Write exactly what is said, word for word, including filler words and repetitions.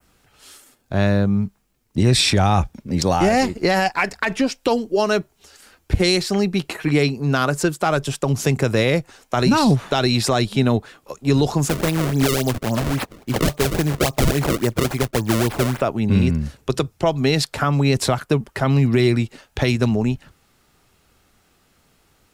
Um, he is sharp. He's like yeah, yeah. I I just don't want to personally be creating narratives that I just don't think are there. That he's no. that he's like, you know, you're looking for things and you're almost going, oh, he's got this and he's got that. He's got, yeah, but you got the real things that we need. Mm. But the problem is, can we attract them? Can we really pay the money?